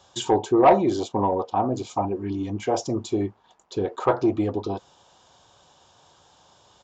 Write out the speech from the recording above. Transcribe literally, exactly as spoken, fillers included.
useful tool. I use this one all the time. I just find it really interesting to to quickly be able to